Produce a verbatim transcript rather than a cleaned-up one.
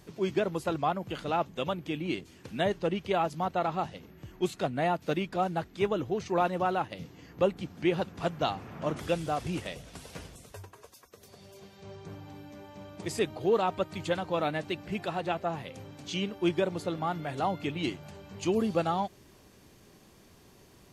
Uyghur मुसलमानों के खिलाफ दमन के लिए नए तरीके आजमाता रहा है। उसका नया तरीका न केवल होश उड़ाने वाला है बल्कि बेहद भद्दा और गंदा भी है। इसे घोर आपत्तिजनक और अनैतिक भी कहा जाता है। चीन उइगर मुसलमान महिलाओं के लिए जोड़ी बनाओ